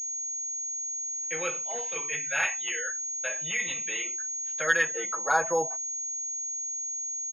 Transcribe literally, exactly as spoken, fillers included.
It was also in that year that Union Bank started a gradual